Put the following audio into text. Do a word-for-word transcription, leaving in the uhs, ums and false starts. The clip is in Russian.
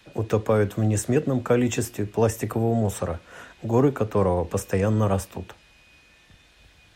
утопают в несметном количестве пластикового мусора, горы которого постоянно растут.